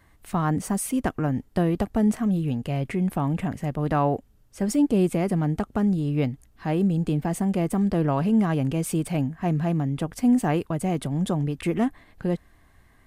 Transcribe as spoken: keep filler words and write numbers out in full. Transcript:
凡薩斯特倫對德賓參議員嘅專訪詳細報導。首先，記者就問德賓議員喺緬甸發生嘅針對羅興亞人嘅事情係唔係民族清洗或者係種族滅絕呢？佢嘅